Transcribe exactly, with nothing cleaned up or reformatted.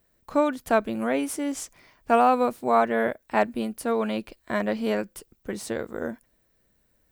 cold-topping races, the love of water had been tonic and a health preserver.